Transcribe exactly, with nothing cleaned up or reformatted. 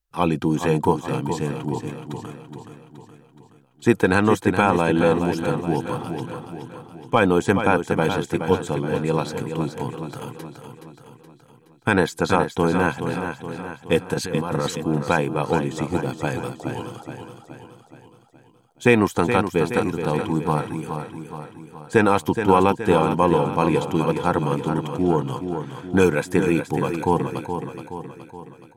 alituiseen kohtaamiseen tuomittuna. Sitten hän nosti päälailleen mustan huopahatun, painoi sen päättäväisesti otsalleen ja laskeutui portaan. Hänestä saattoi nähdä, että se marraskuun päivä olisi hyvä päivä kuolla. Seinustan katveesta irtautui varjo. Sen astuttua latteaan valoon paljastuivat harmaantunut kuono, nöyrästi riippuvat korvat.